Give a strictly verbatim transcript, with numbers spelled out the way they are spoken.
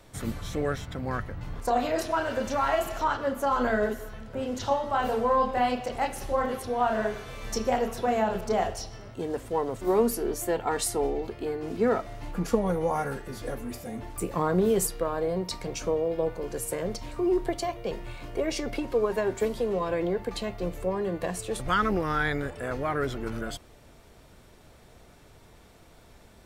from source to market. So here's one of the driest continents on Earth being told by the World Bank to export its water to get its way out of debt. In the form of roses that are sold in Europe. Controlling water is everything. The army is brought in to control local dissent. Who are you protecting? There's your people without drinking water, and you're protecting foreign investors. The bottom line, uh, water is a good investment.